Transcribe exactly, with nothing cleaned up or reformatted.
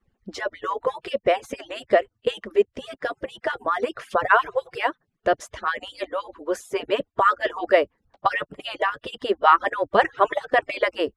जब लोगों के पैसे लेकर एक वित्तीय कंपनी का मालिक फरार हो गया, तब स्थानीय लोग गुस्से में पागल हो गए और अपने इलाके के वाहनों पर हमला करने लगे।